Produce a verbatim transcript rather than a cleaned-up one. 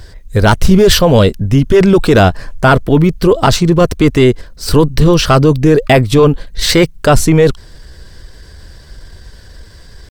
রাথীবের সময় দ্বীপের লোকেরা তাঁর পবিত্র আশীর্বাদ পেতে শ্রদ্ধেয় সাধকদের একজন শেখ কাসিমের